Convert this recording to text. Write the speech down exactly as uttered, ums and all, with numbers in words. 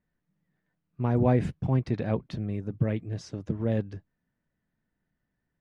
My wife pointed out to me the brightness of the red.